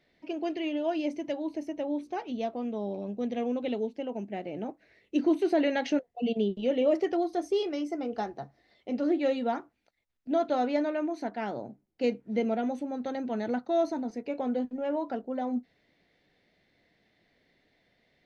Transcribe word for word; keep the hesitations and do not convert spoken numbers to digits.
que encuentro y le digo, oye, este te gusta, este te gusta, y ya cuando encuentre alguno que le guste lo compraré, ¿no? Y justo salió en Action Molini, y yo le digo, ¿este te gusta? Sí, y me dice, me encanta. Entonces yo iba, no, todavía no lo hemos sacado, que demoramos un montón en poner las cosas, no sé qué, cuando es nuevo calcula un